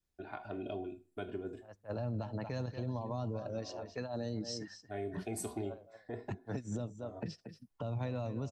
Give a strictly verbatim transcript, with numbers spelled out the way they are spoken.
نلحقها من الاول بدري بدري. يا سلام، ده احنا كده داخلين مع بعض بقى يا باشا، كده هنعيش. ايوه داخلين سخنين. بالظبط. طب حلو أوي. بص